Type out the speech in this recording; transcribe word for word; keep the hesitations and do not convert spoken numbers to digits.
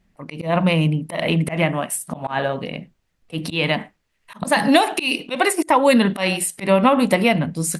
porque quedarme en, Ita- en Italia no es como algo que, que quiera. O sea, no es que, me parece que está bueno el país, pero no hablo italiano, entonces